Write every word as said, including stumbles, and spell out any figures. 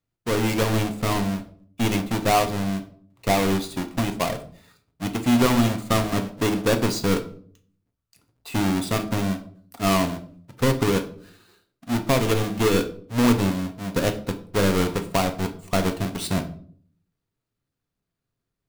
where you're going from eating two thousand calories to twenty-five. Like if you're going from a big deficit to something um, appropriate, you're probably going to get more than the, the whatever the five five or ten percent.